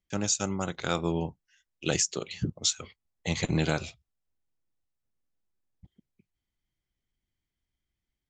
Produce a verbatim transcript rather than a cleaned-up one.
canciones han marcado la historia, o sea, en general.